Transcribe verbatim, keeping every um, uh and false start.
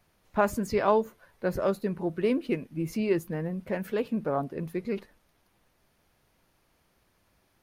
Passen Sie auf, dass aus dem Problemchen, wie Sie es nennen, kein Flächenbrand entwickelt.